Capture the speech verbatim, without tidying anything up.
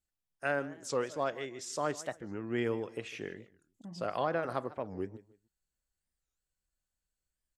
Um, so it's like it's sidestepping the real issue. Mm-hmm. So I don't have a problem with